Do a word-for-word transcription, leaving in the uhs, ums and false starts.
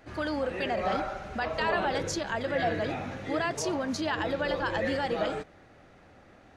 குழு உறுப்பினர்கள், வட்டார வளர்ச்சி அலுவலர்கள், ஊராட்சி ஒன்றிய அலுவலக அதிகாரிகள்